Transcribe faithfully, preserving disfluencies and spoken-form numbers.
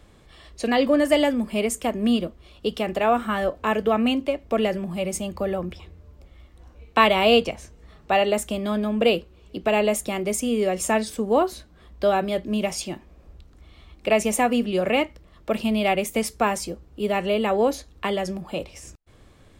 Son algunas de las mujeres que admiro y que han trabajado arduamente por las mujeres en Colombia. Para ellas, para las que no nombré y para las que han decidido alzar su voz, toda mi admiración. Gracias a Bibliored por generar este espacio y darle la voz a las mujeres.